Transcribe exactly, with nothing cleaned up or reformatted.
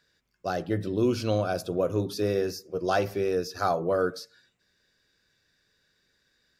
like you're delusional as to what hoops is, what life is, how it works.